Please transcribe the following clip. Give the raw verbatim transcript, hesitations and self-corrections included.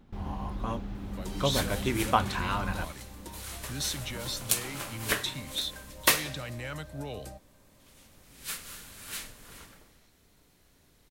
อ๋อก็ก็เหมือนกับที่วิตอนเช้านะครับ This suggests they motifs play a dynamic role